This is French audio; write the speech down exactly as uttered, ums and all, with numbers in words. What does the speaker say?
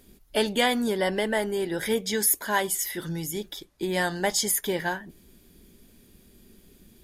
Elle gagne la même année le Regios Preis für Musik et un Maschera.